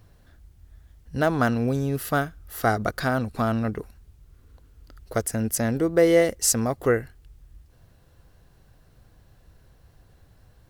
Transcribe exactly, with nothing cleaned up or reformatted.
na ma no wɔnyimfa fa abakan no kwan no do. Kwatenten do bɛyɛ sema kor.